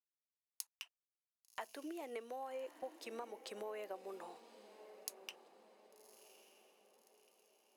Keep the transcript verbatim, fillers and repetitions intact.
Atumia nĩ moĩ gũkima mũkimo wega mũno.